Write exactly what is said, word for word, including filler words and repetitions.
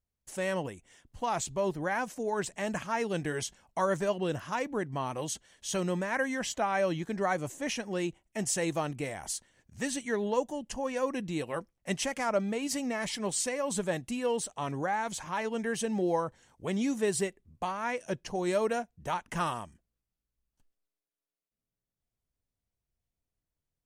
family. Plus, both RAV fours and Highlanders are available in hybrid models, so no matter your style, you can drive efficiently and save on gas. Visit your local Toyota dealer and check out amazing national sales event deals on RAVs, Highlanders, and more when you visit buy a toyota dot com.